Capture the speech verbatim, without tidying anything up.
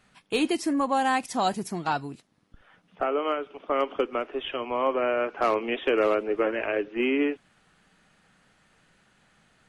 عیدتون مبارک، طاعتتون قبول. سلام عرض می‌کنم خدمت شما و تمامی شنوندگان عزیز.